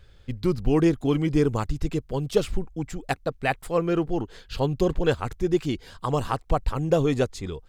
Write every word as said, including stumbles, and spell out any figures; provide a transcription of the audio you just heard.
বিদ্যুৎ বোর্ডের কর্মীদের মাটি থেকে পঞ্চাশ ফুট উঁচু একটা প্ল্যাটফর্মের ওপর সন্তর্পণে হাঁটতে দেখে আমার হাত পা ঠাণ্ডা হয়ে যাচ্ছিল।